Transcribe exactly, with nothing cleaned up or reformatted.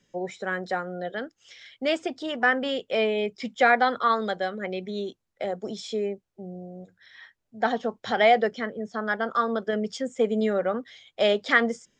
oluşturan canlıların. Neyse ki ben bir, eee, tüccardan almadım. Hani, bir, eee, bu işi, ımm, daha çok paraya döken insanlardan almadığım için seviniyorum. Eee, kendisi